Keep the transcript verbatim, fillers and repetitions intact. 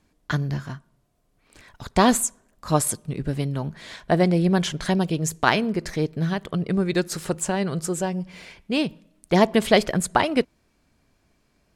anderer. Auch das kostet eine Überwindung, weil wenn der jemand schon dreimal gegens Bein getreten hat und immer wieder zu verzeihen und zu sagen, nee, der hat mir vielleicht ans Bein getreten,